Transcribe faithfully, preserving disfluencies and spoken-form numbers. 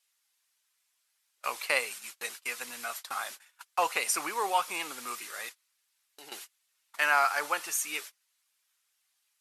Okay, you've been given enough time. Okay, so we were walking into the movie, right? Mm-hmm. And uh, I went to see it